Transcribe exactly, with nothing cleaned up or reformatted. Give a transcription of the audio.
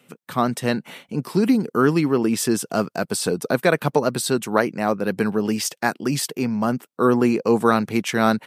content, including early releases of episodes. I've got a couple episodes right now that have been released at least a month early over on Patreon.